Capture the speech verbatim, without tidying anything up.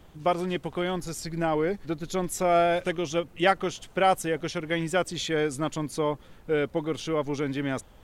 bardzo niepokojące sygnały dotyczące tego, że jakość pracy, jakość organizacji się znacząco pogorszyła w Urzędzie Miasta.